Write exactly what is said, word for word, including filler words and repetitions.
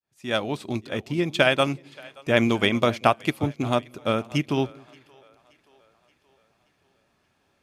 C I Os und I T-Entscheidern, der im November stattgefunden hat. Äh, Titel